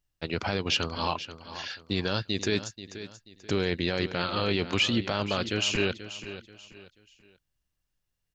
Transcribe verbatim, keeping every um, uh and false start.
感觉拍的不是很好。你呢？你最你最对比较一般，呃，也不是一般吧，就是